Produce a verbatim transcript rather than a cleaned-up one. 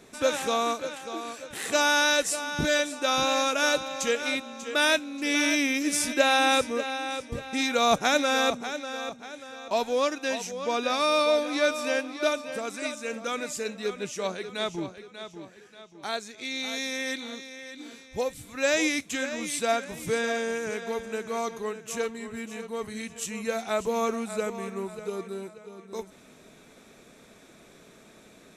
خصم پندارد که این من نیستم، پیراهنم آوردش بالای زندان. تازه زندان سندی ابن شاهق نبود، از این حفره‌ای که رو سقفه. گفت نگاه کن چه میبینی؟ گفت هیچی، یه عبا رو زمین افتاده. گفت